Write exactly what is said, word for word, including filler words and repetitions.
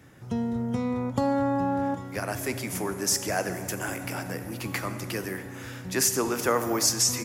God, I thank you for this gathering tonight, God, that we can come together just to lift our voices to